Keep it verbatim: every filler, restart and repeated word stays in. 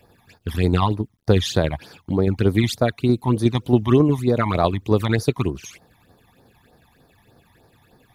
Reinaldo Teixeira. Uma entrevista aqui conduzida pelo Bruno Vieira Amaral e pela Vanessa Cruz.